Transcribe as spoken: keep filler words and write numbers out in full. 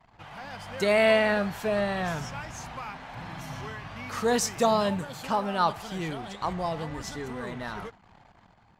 Damn, fam. Chris Dunn coming up huge. I'm loving this dude right now.